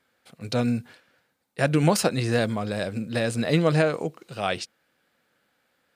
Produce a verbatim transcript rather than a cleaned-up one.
Und dann, ja, du musst halt nicht selber mal lesen. Einmal her auch reicht.